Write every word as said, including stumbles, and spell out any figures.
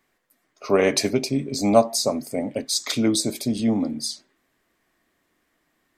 Creativity is not something exclusive to humans.